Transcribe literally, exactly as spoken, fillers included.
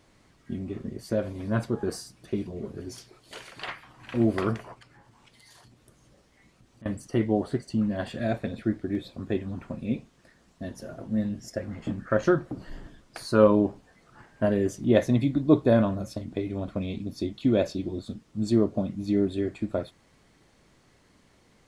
you can get negative seventy, and that's what this table is over. And it's table sixteen dash F, and it's reproduced on page one twenty-eight. And it's uh, wind, stagnation, pressure. So that is, yes, and if you could look down on that same page, one twenty-eight, you can see Q S equals zero point zero zero two five.